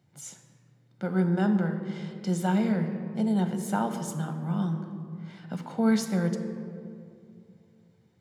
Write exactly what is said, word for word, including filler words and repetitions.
But remember, desire in and of itself is not wrong. Of course, there are